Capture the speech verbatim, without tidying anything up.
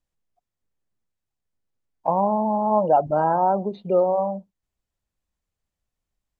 Oh, nggak bagus dong.